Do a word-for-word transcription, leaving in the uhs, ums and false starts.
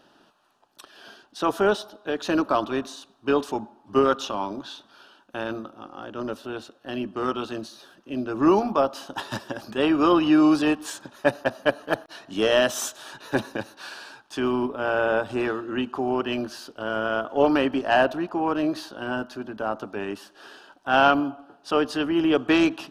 So first, uh, Xenocountr, it's built for bird songs. And I don't know if there's any birders in, in the room, but they will use it, yes, to uh, hear recordings uh, or maybe add recordings uh, to the database. Um, so it's a really a big